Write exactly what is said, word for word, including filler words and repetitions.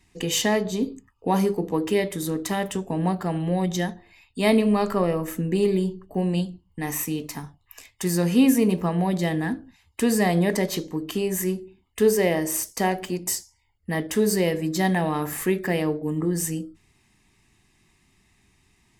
mchekeshaji kuwahi kupokea tuzo tatu kwa mwaka mmoja, yaani mwaka wa elfu mbili kumi na sita. Tuzo hizi ni pamoja na tuzo ya nyota chipukizi, tuzo ya Starkit na tuzo ya vijana wa Afrika ya ugunduzi